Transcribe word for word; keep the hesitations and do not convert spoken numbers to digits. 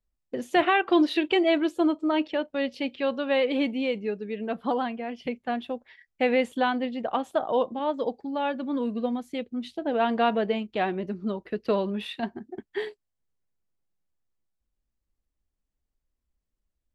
Seher konuşurken Ebru Sanatı'ndan kağıt böyle çekiyordu ve hediye ediyordu birine falan, gerçekten çok heveslendiriciydi. Aslında o, bazı okullarda bunun uygulaması yapılmıştı da ben galiba denk gelmedim buna, o kötü olmuş.